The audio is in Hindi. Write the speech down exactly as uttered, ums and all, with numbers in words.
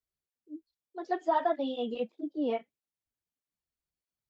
मतलब ज़्यादा नहीं है ये, ठीक ही है।